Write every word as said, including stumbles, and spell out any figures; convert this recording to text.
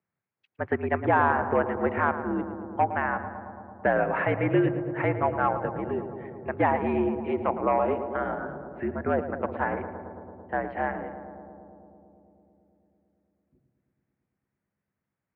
มันจะมีน้ำยาตัวหนึ่งไว้ทาพื้นห้องน้ำแต่ให้ไม่ลื่นให้เงาเงาแต่ไม่ลื่นน้ำยาเอเอสองร้อยอ่าซื้อมาด้วยมันต้องใช้ใช่ใช่